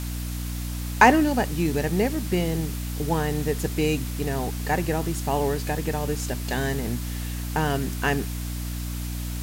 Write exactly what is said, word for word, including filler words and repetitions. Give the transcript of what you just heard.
I don't know about you, but I've never been one that's a big, you know, got to get all these followers, got to get all this stuff done. And um, I'm